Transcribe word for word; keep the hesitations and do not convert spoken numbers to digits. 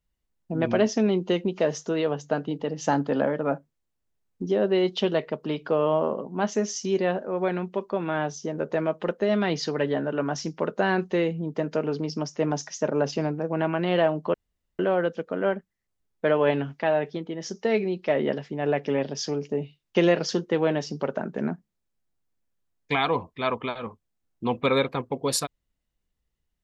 Me Mm, parece una técnica de estudio bastante interesante, la verdad. Yo, de hecho, la que aplico más es ir, a- o bueno, un poco más yendo tema por tema y subrayando lo más importante. Intento los mismos temas que se relacionan de alguna manera, un col- color, otro color. Pero bueno, cada quien tiene su técnica y a la final la que le resulte, que le resulte bueno es importante, ¿no? claro, claro, claro. No perder tampoco esa